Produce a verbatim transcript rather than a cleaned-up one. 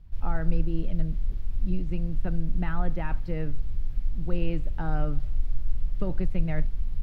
are maybe in a, using some maladaptive ways of focusing their